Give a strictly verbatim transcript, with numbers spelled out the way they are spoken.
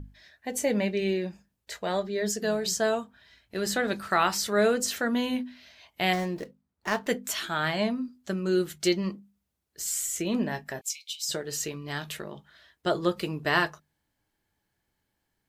I'd say maybe twelve years ago or so. It was sort of a crossroads for me. And at the time, the move didn't seem that gutsy. It just sort of seemed natural. But looking back,